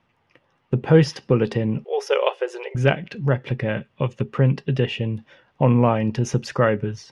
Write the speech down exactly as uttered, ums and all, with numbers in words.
The Post Bulletin also offers an exact replica of the print edition online to subscribers.